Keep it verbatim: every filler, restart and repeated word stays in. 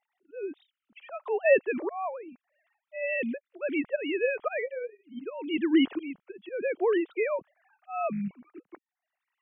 Chuckleheads in Raleigh. And let me tell you this, I, uh, you don't need to retweet the Joe Deck Worry Scale. Um,